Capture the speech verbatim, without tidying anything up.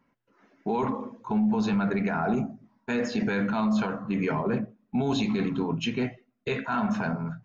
Ward compose madrigali, pezzi per consort di viole, musiche liturgiche e anthem.